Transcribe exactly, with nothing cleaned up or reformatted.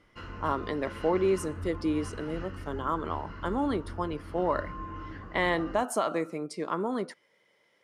um, in their forties and fifties, and they look phenomenal. I'm only twenty-four. And that's the other thing too. I'm only